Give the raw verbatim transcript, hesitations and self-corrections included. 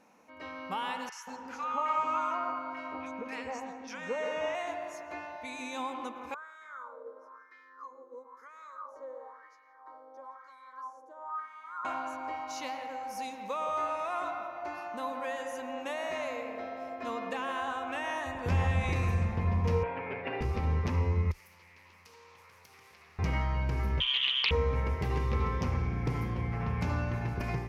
Mine is the call, who bears the dreams beyond the powers, who will protect, dark on the stars, shadows evolve, no resume, no diamond lane.